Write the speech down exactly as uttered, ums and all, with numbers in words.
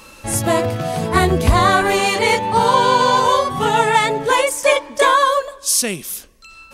speck and carried it over and placed it down safe.